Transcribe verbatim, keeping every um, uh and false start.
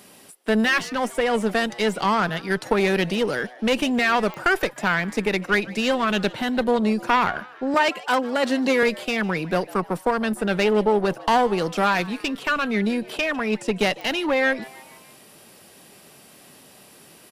The national sales event is on at your Toyota dealer, making now the perfect time to get a great deal on a dependable new car. Like a legendary Camry built for performance and available with all-wheel drive, you can count on your new Camry to get anywhere